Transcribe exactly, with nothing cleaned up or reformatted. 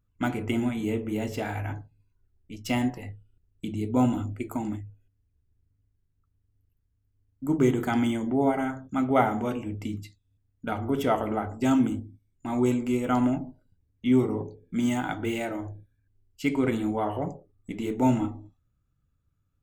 ma kitimo iye biacara i cente idye boma kikome. Gubedo ka miyo bura ma gwara bot lutic dok gucoko lwak jami ma welgi romo yuro mia abiro ci guringo woko idye boma.